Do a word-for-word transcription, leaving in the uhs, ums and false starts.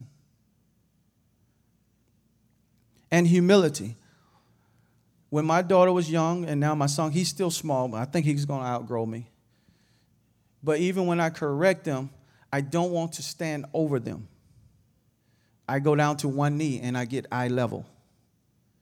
And humility. When my daughter was young, and now my son, he's still small, but I think he's going to outgrow me. But even when I correct them, I don't want to stand over them. I go down to one knee and I get eye level.